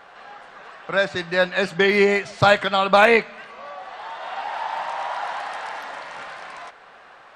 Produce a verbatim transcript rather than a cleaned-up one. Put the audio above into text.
Presiden S B Y saya kenal baik.